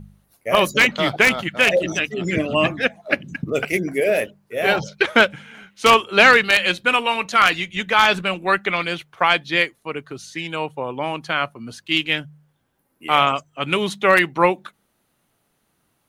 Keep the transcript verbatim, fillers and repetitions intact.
Guys, oh, thank you, thank you, thank you, thank you. Along, looking good. Yeah. Yes. So, Larry, man, it's been a long time. You you guys have been working on this project for the casino for a long time for Muskegon. Yes. Uh, a news story broke